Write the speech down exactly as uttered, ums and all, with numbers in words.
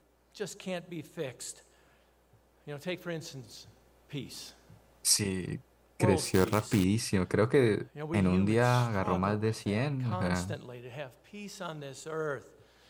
just can't be fixed. You know, take for instance, peace. Sí, creció rapidísimo. Creo que en un día agarró más de cien. O sea,